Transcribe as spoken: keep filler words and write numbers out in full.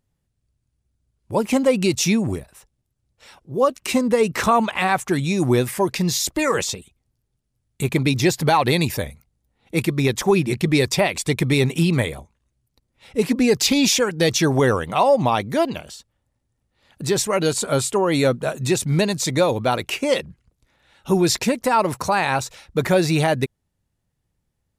What can they get you with? What can they come after you with for conspiracy? It can be just about anything. It could be a tweet. It could be a text. It could be an email. It could be a T-shirt that you're wearing. Oh, my goodness. I just read a, a story uh, just minutes ago about a kid who was kicked out of class because he had the